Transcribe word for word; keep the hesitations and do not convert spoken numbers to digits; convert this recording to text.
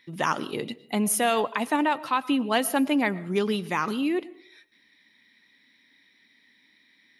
valued. And so I found out coffee was something I really valued.